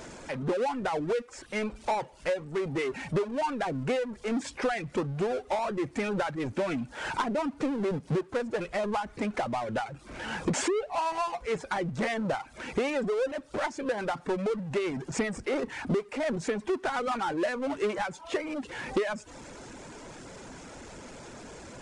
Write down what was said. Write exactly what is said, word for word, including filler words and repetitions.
The one that wakes him up every day, the one that gave him strength to do all the things that he's doing. I don't think the, the president ever think about that. See all his agenda. He is the only president that promotes gays. Since he became, since two thousand eleven, he has changed, he has